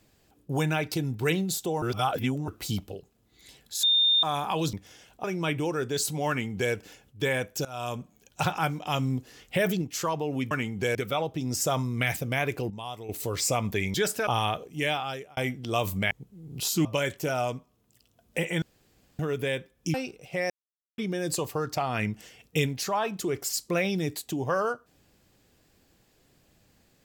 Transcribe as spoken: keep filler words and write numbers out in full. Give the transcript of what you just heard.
when I can brainstorm without you people. So, uh, I was telling my daughter this morning that that um, I'm I'm having trouble with learning that developing some mathematical model for something. Just uh, yeah, I I love math, so, but um, and her that if I had thirty minutes of her time and tried to explain it to her,